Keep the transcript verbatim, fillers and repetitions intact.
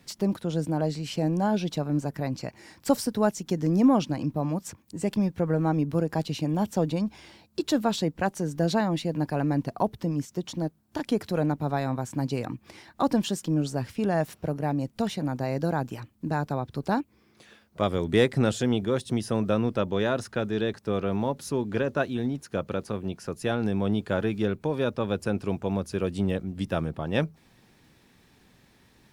tym, którzy znaleźli się na życiowym zakręcie. Co w sytuacji, kiedy nie można im pomóc? Z jakimi problemami borykacie się na co dzień? I czy w waszej pracy zdarzają się jednak elementy optymistyczne, takie, które napawają was nadzieją? O tym wszystkim już za chwilę w programie To się nadaje do radia. Beata Łaptuta. Paweł Bieg. Naszymi gośćmi są Danuta Bojarska, dyrektor mopsu, Greta Ilnicka, pracownik socjalny, Monika Rygiel, Powiatowe Centrum Pomocy Rodzinie. Witamy panie.